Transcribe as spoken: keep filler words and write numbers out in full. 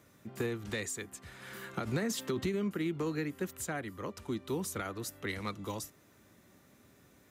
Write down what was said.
в десет. А днес ще отидем при българите в Цариброд, които с радост приемат гост